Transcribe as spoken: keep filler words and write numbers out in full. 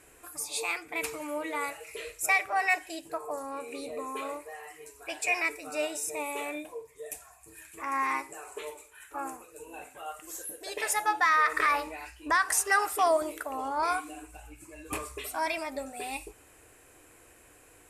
Kasi syempre pumulan. Cellphone ng tito ko, Vivo. Picture natin J-Cell. At, oh. Dito sa baba ay box ng phone ko. Sorry, madumi.